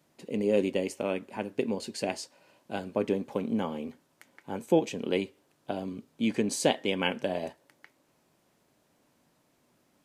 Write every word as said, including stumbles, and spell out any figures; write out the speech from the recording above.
in the early days that I had a bit more success um, by doing zero point nine. And fortunately, um, you can set the amount there